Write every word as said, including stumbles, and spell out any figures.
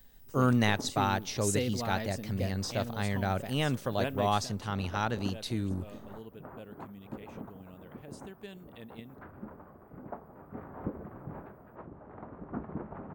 earn that spot, show that he's got that command stuff ironed out, and for like Ross and Tommy Hotovy to a little bit better communication going on there. Has there been an in